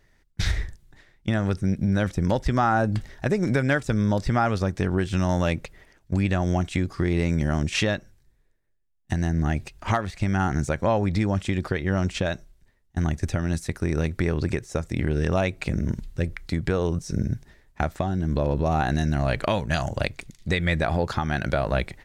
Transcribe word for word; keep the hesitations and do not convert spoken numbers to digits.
you know, with the nerf to multi-mod. I think the nerf to multi-mod was like the original, like, we don't want you creating your own shit. And then like Harvest came out and it's like, oh, we do want you to create your own shit and like deterministically like be able to get stuff that you really like and like do builds and have fun and blah, blah, blah. And then they're like, oh no, like they made that whole comment about like,